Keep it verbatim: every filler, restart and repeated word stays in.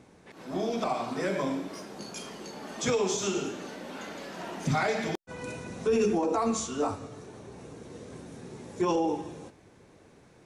五党联盟就是台独，所以我当时啊，就